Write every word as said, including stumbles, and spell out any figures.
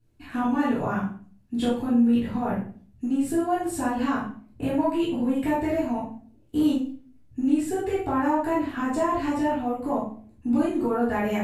ᱦᱟᱢᱟᱞᱚᱜᱼᱟ ᱡᱚᱠᱷᱚᱱ ᱢᱤᱫ ᱦᱚᱲ ᱱᱤᱥᱟᱹᱣᱟᱱ ᱥᱟᱞᱦᱟ ᱮᱢᱚᱜᱤᱡ ᱦᱩᱭ ᱠᱟᱛᱮ ᱨᱮᱦᱚᱸ ᱤᱧ ᱱᱤᱥᱟᱹᱛᱮ ᱯᱟᱲᱟᱣ ᱟᱠᱟᱱ ᱦᱟᱡᱟᱨ ᱦᱟᱡᱟᱨ ᱦᱚᱲ ᱠᱚ ᱵᱟᱹᱧ ᱜᱚᱲᱚ ᱫᱟᱲᱮᱭᱟᱜ ᱠᱟᱱᱟ ᱾